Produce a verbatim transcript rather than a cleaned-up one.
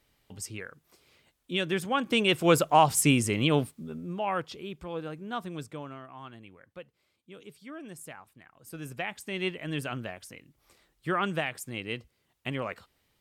here. You know, there's one thing if it was off season, you know, March, April, like nothing was going on anywhere. But, you know, if you're in the South now, so there's vaccinated and there's unvaccinated. You're unvaccinated and you're like,